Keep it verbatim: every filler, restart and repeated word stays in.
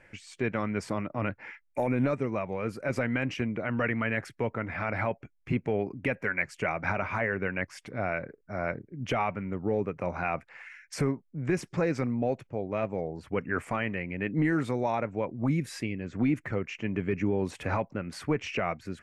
interested on this on on a on another level. As as I mentioned, I'm writing my next book on how to help people get their next job, how to hire their next uh, uh, job and the role that they'll have. So this plays on multiple levels, what you're finding, and it mirrors a lot of what we've seen as we've coached individuals to help them switch jobs as